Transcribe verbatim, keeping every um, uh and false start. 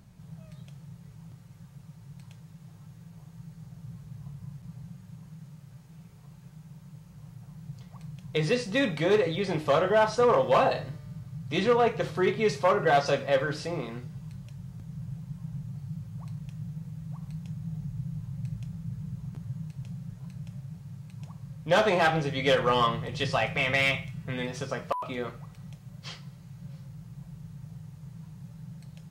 Is this dude good at using photographs, though, or what? These are, like, the freakiest photographs I've ever seen. Nothing happens if you get it wrong. It's just like, meh, meh, and then it's just like, fuck you.